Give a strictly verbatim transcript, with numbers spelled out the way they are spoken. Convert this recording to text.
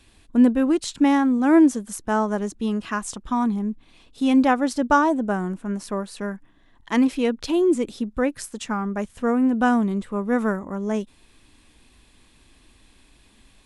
When the bewitched man learns of the spell that is being cast upon him, he endeavors to buy the bone from the sorcerer, and if he obtains it, he breaks the charm by throwing the bone into a river or lake.